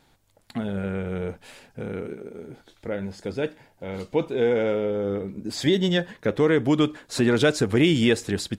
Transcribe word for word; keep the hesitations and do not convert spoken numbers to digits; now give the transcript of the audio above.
правильно сказать, под сведения, которые будут содержаться в реестре, в